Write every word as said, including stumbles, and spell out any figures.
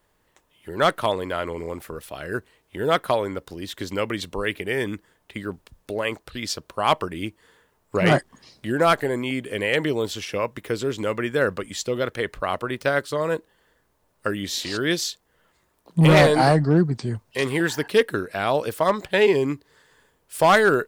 You're not calling nine one one for a fire. You're not calling the police because nobody's breaking in to your blank piece of property, right? right. You're not going to need an ambulance to show up because there's nobody there, but you still got to pay property tax on it? Are you serious? Right, and, I agree with you. And here's the kicker, Al. If I'm paying fire